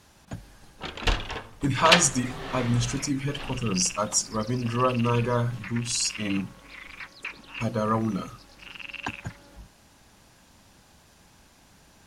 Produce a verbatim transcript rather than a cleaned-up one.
It has the administrative headquarters at Ravindra Nagar Bose in Haryana.